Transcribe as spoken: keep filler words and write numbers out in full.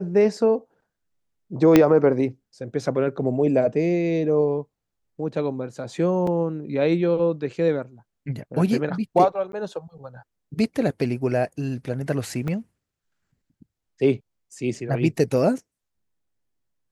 de eso, yo ya me perdí. Se empieza a poner como muy latero, mucha conversación, y ahí yo dejé de verla. Ya. Pero las Oye, primeras ¿viste, cuatro al menos son muy buenas. ¿viste las películas El planeta de los simios? Sí, sí, sí, la ¿Las vi. viste todas?